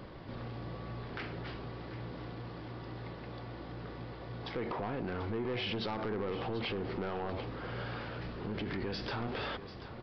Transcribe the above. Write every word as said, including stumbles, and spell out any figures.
It's very quiet now. Maybe I should just operate it by the pole chain from now on. I'll give you guys a top.